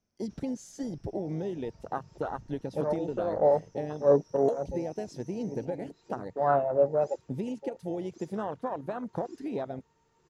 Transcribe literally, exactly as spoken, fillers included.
i princip omöjligt att, att lyckas få till det där. Eh, och det är att S V T inte berättar. Vilka två gick till finalkval? Vem kom trea? Vem